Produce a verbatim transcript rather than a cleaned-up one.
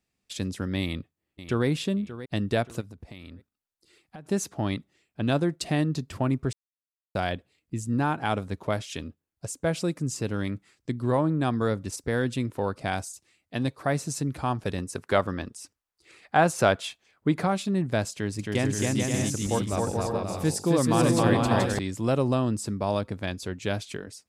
questions remain: duration and depth of the pain. At this point, another ten to twenty percent side is not out of the question, especially considering the growing number of disparaging forecasts and the crisis in confidence of governments. As such, we caution investors against seeking support levels, fiscal or monetary policies, let alone symbolic events or gestures.